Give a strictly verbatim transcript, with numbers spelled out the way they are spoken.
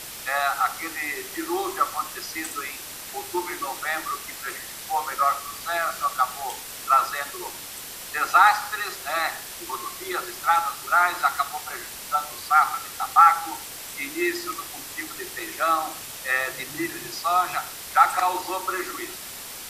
é, aquele dilúvio acontecido em outubro e novembro, que prejudicou o melhor processo, acabou trazendo desastres, né, de rodovias, estradas rurais, acabou prejudicando o safra de tabaco, início do cultivo de feijão, é, de milho e de soja, já causou prejuízo.